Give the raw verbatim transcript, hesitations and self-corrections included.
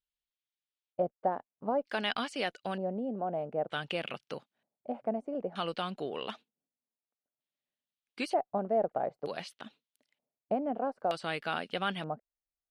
Että vaikka ne asiat on jo niin moneen kertaan kerrottu, ehkä ne silti halutaan kuulla. Kyse on vertaistuesta. Ennen raskausaikaa ja vanhemmaksi